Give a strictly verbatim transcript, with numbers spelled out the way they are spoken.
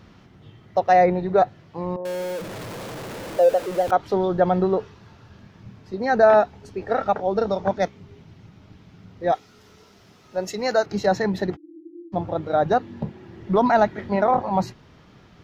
Atau kayak ini juga, hmm, kayak tiga kapsul zaman dulu. Sini ada speaker, cup holder, door pocket. Ya. Dan sini ada kisi A C yang bisa di enam puluh derajat. Belum electric mirror, masih